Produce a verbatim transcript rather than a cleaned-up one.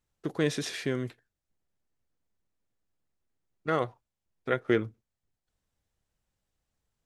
Eu conheço esse filme. Não, tranquilo.